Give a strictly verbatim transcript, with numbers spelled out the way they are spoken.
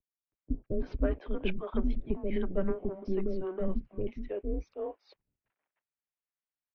Des Weiteren sprach er sich gegen die Verbannung Homosexueller aus dem Christendienst aus.